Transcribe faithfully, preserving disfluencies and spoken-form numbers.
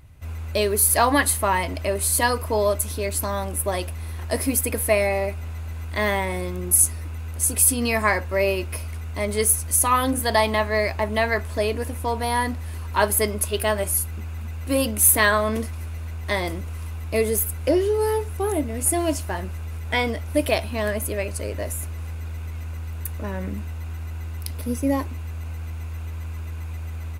It was so much fun. It was so cool to hear songs like Acoustic Affair and sixteen year Heartbreak, and just songs that I never, I've never played with a full band. All of a sudden take on this big sound, and it was just, it was a lot of fun. It was so much fun. And look at, here, let me see if I can show you this. Um, can you see that?